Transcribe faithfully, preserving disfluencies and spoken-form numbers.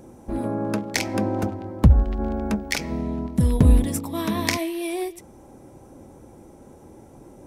The world is quiet.